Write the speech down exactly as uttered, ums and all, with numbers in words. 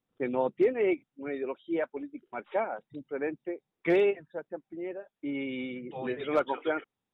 que no tiene una ideología política marcada, simplemente cree en Sebastián Piñera y oh, le dieron la confianza.